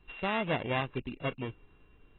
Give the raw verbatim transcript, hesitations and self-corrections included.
saw that lock with the utmost